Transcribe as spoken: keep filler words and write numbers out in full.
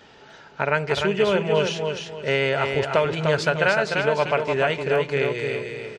Arranque suyo, hemos eh, ajustado líneas atrás y luego a partir de ahí creo que